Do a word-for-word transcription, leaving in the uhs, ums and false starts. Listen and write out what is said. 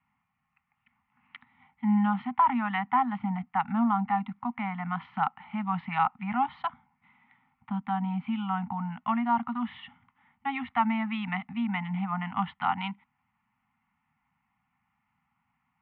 No se tarjoilee tällaisen, että me ollaan käyty kokeilemassa hevosia Virossa. Tota, niin silloin kun oli tarkoitus, no just tämä meidän viime, viimeinen hevonen ostaa, niin